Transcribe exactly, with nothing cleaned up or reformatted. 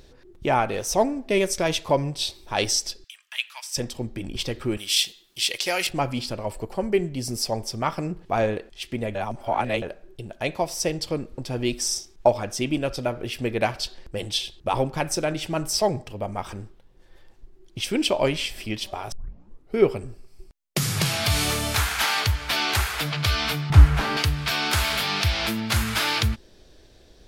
Ja, der Song, der jetzt gleich kommt, heißt Im Einkaufszentrum bin ich der König. Ich erkläre euch mal, wie ich darauf gekommen bin, diesen Song zu machen, weil ich bin ja in Einkaufszentren unterwegs. Auch als Sebi-Nutzer, da habe ich mir gedacht, Mensch, warum kannst du da nicht mal einen Song drüber machen? Ich wünsche euch viel Spaß. Hören.